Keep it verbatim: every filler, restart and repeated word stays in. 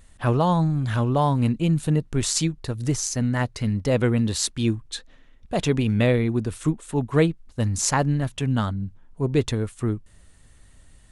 How long, how long in infinite pursuit of this and that endeavour and dispute? Better be merry with the fruitful grape than sadden after none, or bitter fruit.